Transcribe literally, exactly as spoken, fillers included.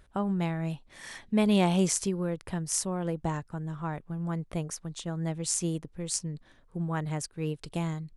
Oh, Mary, many a hasty word comes sorely back on the heart when one thinks one shall never see the person whom one has grieved again.